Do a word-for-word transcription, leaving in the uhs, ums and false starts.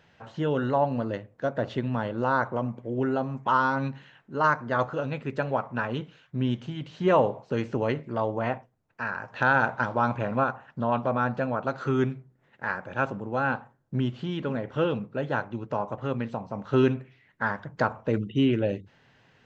เที่ยวล่องมาเลยก็แต่เชียงใหม่ลากลำพูนลำปางลากยาวคืออันนี้คือจังหวัดไหนมีที่เที่ยวสวยๆเราแวะอ่าถ้าอ่าวางแผนว่านอนประมาณจังหวัดละคืนอ่าแต่ถ้าสมมุติว่ามีที่ตรงไหนเพิ่มและอยากอยู่ต่อก็เพิ่มเป็นสองสามคืนอ่าก็จัดเต็มที่เลย